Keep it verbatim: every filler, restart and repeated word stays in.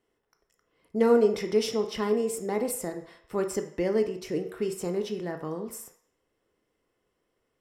Known in traditional Chinese medicine for its ability to increase energy levels.